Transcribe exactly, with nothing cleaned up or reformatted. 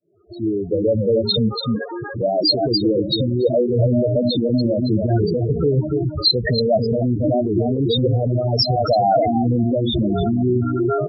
ke da yammacin ci da suka ziyarci ainihin yammacin wani wato jihar Sokoto suka yi wasan fara da zumunci har ma suka ainihin yanki biyu